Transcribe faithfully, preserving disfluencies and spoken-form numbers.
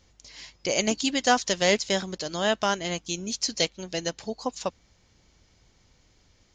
Der Energiebedarf der Welt wäre mit erneuerbaren Energien nicht zu decken, wenn der Pro-Kopf-Verbrauch